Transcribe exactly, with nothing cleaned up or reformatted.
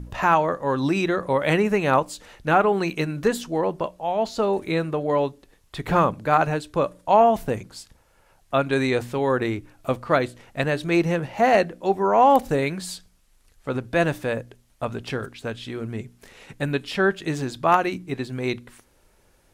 power or leader or anything else, not only in this world, but also in the world to come. God has put all things under the authority of Christ and has made him head over all things for the benefit of the church. That's you and me. And the church is his body. It is made